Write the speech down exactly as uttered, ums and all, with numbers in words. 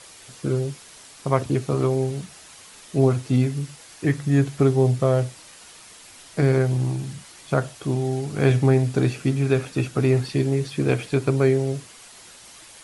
Se estava aqui a fazer um, um artigo. Eu queria te perguntar, ehm, já que tu és mãe de três filhos, deves ter experiência nisso e deves ter também um,